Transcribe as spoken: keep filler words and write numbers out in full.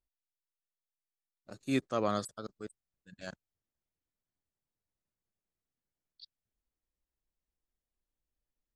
اكيد طبعا اصل حاجه كويسه جدا يعني.